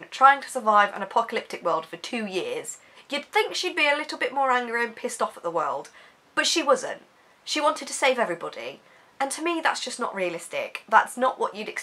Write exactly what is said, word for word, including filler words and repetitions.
trying to survive an apocalyptic world for two years, you'd think she'd be a little bit more angry and pissed off at the world, but she wasn't. She wanted to save everybody, and to me that's just not realistic. That's not what you'd expect.